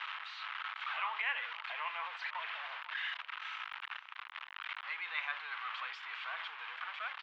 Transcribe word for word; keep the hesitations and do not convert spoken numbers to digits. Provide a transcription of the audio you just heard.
I don't get it. I don't know what's going on. Maybe they had to replace the effect with a different effect?